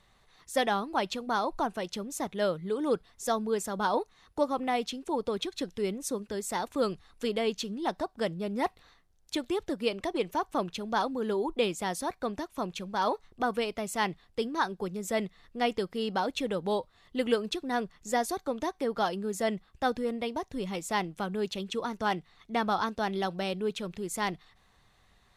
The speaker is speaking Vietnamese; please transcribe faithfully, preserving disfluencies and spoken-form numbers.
Do đó, ngoài chống bão còn phải chống sạt lở, lũ lụt do mưa sau bão. Cuộc họp này chính phủ tổ chức trực tuyến xuống tới xã phường vì đây chính là cấp gần nhân nhất, trực tiếp thực hiện các biện pháp phòng chống bão mưa lũ để rà soát công tác phòng chống bão, bảo vệ tài sản, tính mạng của nhân dân ngay từ khi bão chưa đổ bộ. Lực lượng chức năng rà soát công tác kêu gọi ngư dân, tàu thuyền đánh bắt thủy hải sản vào nơi tránh trú an toàn, đảm bảo an toàn lòng bè nuôi trồng thủy sản,